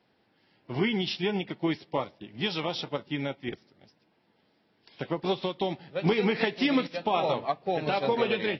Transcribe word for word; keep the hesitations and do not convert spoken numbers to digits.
Вы не член никакой из партий. Где же ваша партийная ответственность? Так вопрос о том, мы, мы хотим экспатов. О ком, о ком это о ком идет речь?